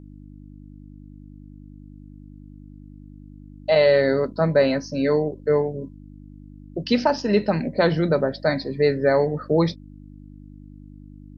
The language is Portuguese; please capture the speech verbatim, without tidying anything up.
É, eu também, assim, eu, eu, o que facilita, o que ajuda bastante, às vezes, é o rosto.